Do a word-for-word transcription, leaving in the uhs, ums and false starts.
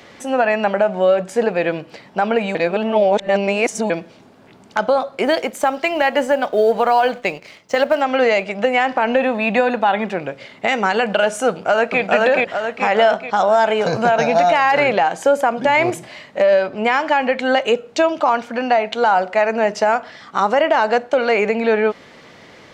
എന്ന് പറയുന്നത് നമ്മുടെ വേർഡ്സിൽ വരും, നമ്മൾ വരും. അപ്പോൾ ഇത് it's something that is an overall thing. ചിലപ്പോൾ നമ്മൾ വിചാരിക്കും, ഇത് ഞാൻ പണ്ടൊരു വീഡിയോയിൽ പറഞ്ഞിട്ടുണ്ട്, ഏഹ് നല്ല ഡ്രസ്സും അതൊക്കെ ഇട്ടിട്ട് ഹലോ ഹൗ ആർ യു എന്ന് പറഞ്ഞിട്ട് കാര്യമില്ല. സോ സംടൈംസ് ഞാൻ കണ്ടിട്ടുള്ള ഏറ്റവും കോൺഫിഡൻ്റ് ആയിട്ടുള്ള ആൾക്കാരെന്ന് വെച്ചാൽ അവരുടെ അകത്തുള്ള ഏതെങ്കിലും ഒരു